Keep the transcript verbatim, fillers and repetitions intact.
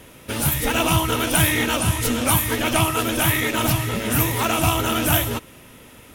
Sarabona Mazina, Rock, Madonna Mazina, Ruharabona Mazina.